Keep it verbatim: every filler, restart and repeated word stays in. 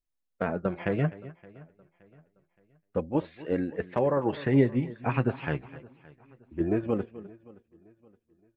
أقدم حاجة. طب بص، ال- الثورة الروسية دي أحدث حاجة بالنسبة لل...